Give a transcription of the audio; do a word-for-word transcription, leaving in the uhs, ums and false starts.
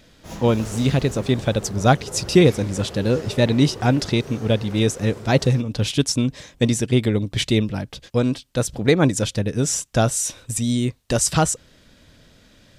Und sie hat jetzt auf jeden Fall dazu gesagt, ich zitiere jetzt an dieser Stelle, ich werde nicht antreten oder die W S L weiterhin unterstützen, wenn diese Regelung bestehen bleibt. Und das Problem an dieser Stelle ist, dass sie das Fass